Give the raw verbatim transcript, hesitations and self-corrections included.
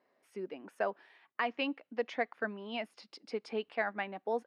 soothing. So I think the trick for me is to, to take care of my nipples